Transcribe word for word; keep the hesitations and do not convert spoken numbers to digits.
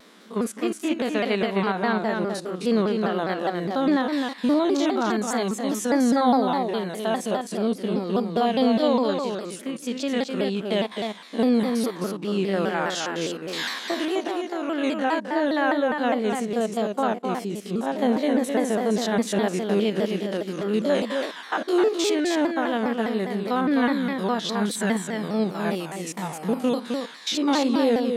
Descripții cele trăite în suburbiile orașului. Obligatorului la locale situația poate fi schimbată, în vreme să se având șanse la victorie de libertatea doi. Atunci, în parlamentele din toamnă, o șansă nu va exista. Și mai